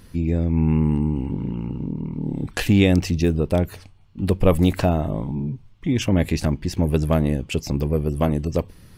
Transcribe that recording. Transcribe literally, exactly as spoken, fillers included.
i um, klient idzie do, tak, do prawnika, piszą jakieś tam pismo, wezwanie, przedsądowe wezwanie do